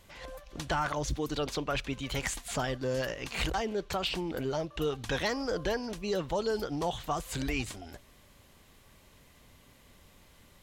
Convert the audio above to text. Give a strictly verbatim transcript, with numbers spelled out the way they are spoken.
Daraus wurde dann zum Beispiel die Textzeile "Kleine Taschenlampe, brenn, denn wir wollen noch was lesen".